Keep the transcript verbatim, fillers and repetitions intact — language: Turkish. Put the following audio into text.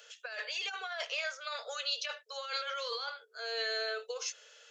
süper değil ama en azından oynayacak duvarları olan e, boş